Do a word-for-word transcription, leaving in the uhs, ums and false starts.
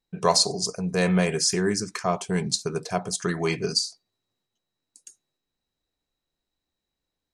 Brussels and there made a series of cartoons for the Tapestry Weavers.